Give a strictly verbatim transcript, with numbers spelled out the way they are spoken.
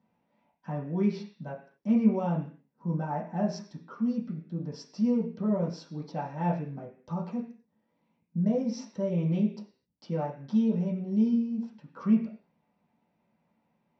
I wish that anyone whom I ask to creep into the steel purse which I have in my pocket may stay in it till I give him leave to creep